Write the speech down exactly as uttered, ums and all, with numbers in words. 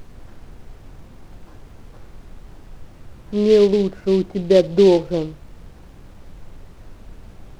не лучше у тебя должен